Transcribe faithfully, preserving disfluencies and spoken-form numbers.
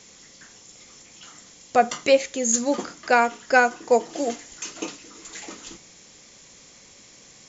попевки звук ка ка ко ку